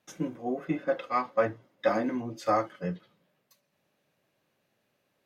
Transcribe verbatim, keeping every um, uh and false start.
Profivertrag bei Dinamo Zagreb.